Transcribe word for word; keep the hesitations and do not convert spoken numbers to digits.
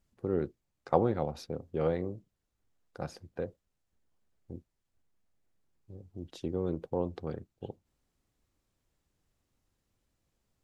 를 가보긴 가봤어요. 여행 갔을 때. 음, 지금은 토론토에 있고.